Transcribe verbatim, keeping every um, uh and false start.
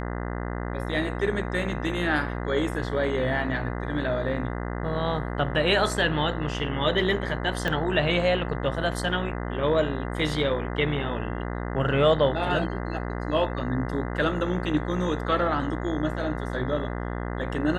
بس يعني الترم التاني الدنيا كويسة شوية يعني عن الترم الأولاني. اه طب ده ايه اصلا المواد؟ مش المواد اللي انت خدتها في سنه اولى هي هي اللي كنت واخدها في ثانوي، اللي هو الفيزياء والكيمياء وال... والرياضه لا والكلام ده؟ لا لا إطلاقا، انتوا الكلام ده ممكن يكونوا اتكرر عندكم مثلا في صيدلة، لكن أنا